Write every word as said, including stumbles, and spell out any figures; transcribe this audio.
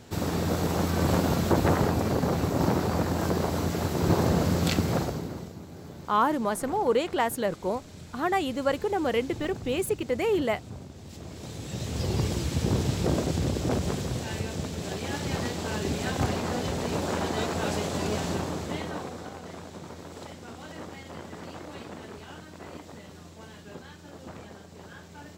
ஆறு மாசமா ஒரே கிளாஸ்ல இருக்கோம். ஆனா இது வரைக்கும் நம்ம ரெண்டு பேரும் பேசிக்கிட்டதே இல்ல.